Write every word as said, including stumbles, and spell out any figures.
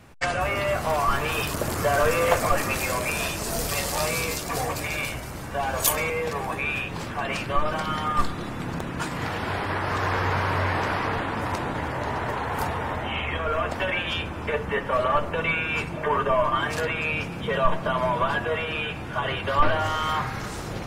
درای آهنی، درای آلومینیومی، مترهای تولید، درهای روحی، خریدارم شیالات داری، اتصالات داری، برد آهن داری، چراغ سماور داری، خریدارم